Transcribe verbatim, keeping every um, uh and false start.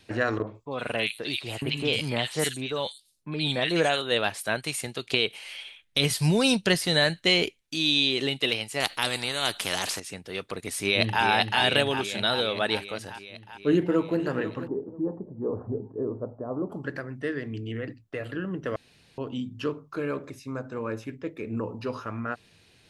Ya lo. Correcto. Y fíjate que me ha servido y me ha librado de bastante y siento que es muy impresionante y la inteligencia ha venido a quedarse, siento yo, porque sí, ha, Entiendo, ha revolucionado entiendo, varias entiendo. cosas. Oye, pero cuéntame, porque fíjate que yo, yo, eh, o sea, te hablo completamente de mi nivel terriblemente bajo y yo creo que sí me atrevo a decirte que no, yo jamás.